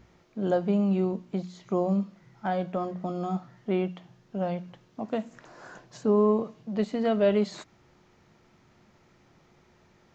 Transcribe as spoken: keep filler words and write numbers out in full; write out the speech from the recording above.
loving you is wrong, I don't wanna read right. Okay, so this is a very